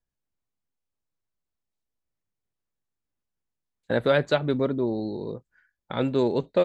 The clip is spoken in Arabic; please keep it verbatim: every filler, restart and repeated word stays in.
انا في واحد صاحبي برضو عنده قطة،